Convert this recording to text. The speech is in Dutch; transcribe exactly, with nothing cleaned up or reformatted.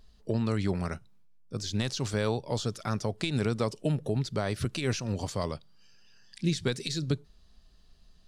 onder jongeren. Dat is net zoveel als het aantal kinderen dat omkomt bij verkeersongevallen. Liesbeth, is het bekend